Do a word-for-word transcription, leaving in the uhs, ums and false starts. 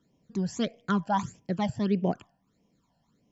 to set Avast Advisory Board.